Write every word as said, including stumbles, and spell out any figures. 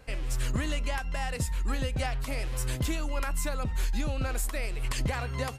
Really got baddest, really got cannons. Kill when I tell them you don't understand it. Got a death